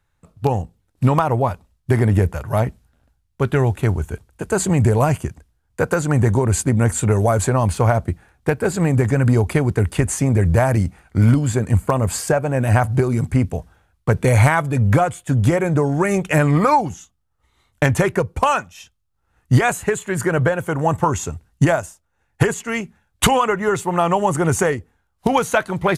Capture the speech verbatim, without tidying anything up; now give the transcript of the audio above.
Boom. No matter what, they're going to get that, right? But they're okay with it. That doesn't mean they like it. That doesn't mean they go to sleep next to their wife saying, oh, I'm so happy. That doesn't mean they're going to be okay with their kids seeing their daddy losing in front of seven and a half billion people. But they have the guts to get in the ring and lose and take a punch. Yes, history is going to benefit one person. Yes. History, two hundred years from now, no one's going to say, who was second place